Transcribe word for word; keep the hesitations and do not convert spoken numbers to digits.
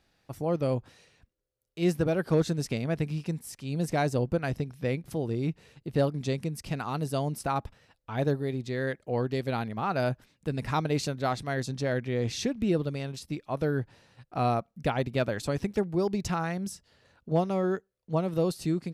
LaFleur, though, is the better coach in this game. I think he can scheme his guys open. I think, thankfully, if Elgton Jenkins can on his own stop either Grady Jarrett or David Onyemata, then the combination of Josh Myers and J R J should be able to manage the other uh, guy together. So I think there will be times one or one of those two can